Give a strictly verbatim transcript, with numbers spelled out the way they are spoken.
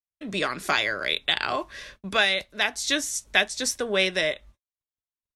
be on fire right now. But that's just that's just the way that